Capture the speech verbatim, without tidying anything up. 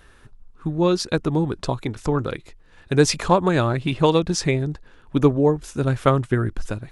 who was at the moment talking to Thorndyke, and as he caught my eye, he held out his hand with a warmth that I found very pathetic.